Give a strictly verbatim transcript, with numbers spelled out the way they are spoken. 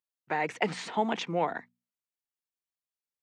bags, and so much more.